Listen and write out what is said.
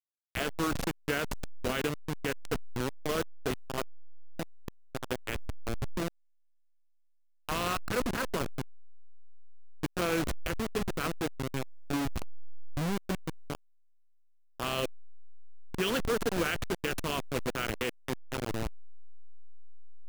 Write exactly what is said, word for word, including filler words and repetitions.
ever suggest why don't you get the blood? Uh, I don't have one. Because everything about this movie is uh, the only person who actually gets off with without a hit is